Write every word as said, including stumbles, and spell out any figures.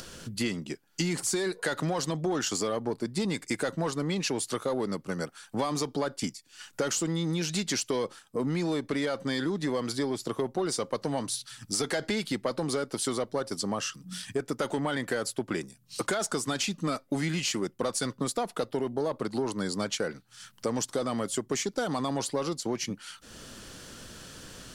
деньги. И их цель как можно больше заработать денег и как можно меньше у страховой, например, вам заплатить. Так что не, не ждите, что милые, приятные люди вам сделают страховой полис, а потом вам за копейки, и потом за это все заплатят за машину. Это такое маленькое отступление. Каска значительно увеличивает процентную ставку, которая была предложена изначально. Потому что, когда мы это все посчитаем, она может сложиться в очень...